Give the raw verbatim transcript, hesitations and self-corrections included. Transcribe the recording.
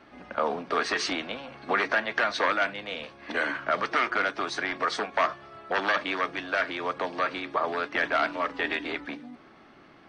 uh, untuk sesi ini. Boleh tanyakan soalan ini. Ya. Uh, betul ke Datuk Seri bersumpah wallahi wa billahi wa tallahi bahawa tiada Anwar, tiada D A P?